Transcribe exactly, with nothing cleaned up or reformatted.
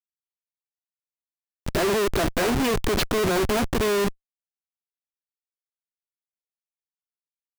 Весточку раз, два, три.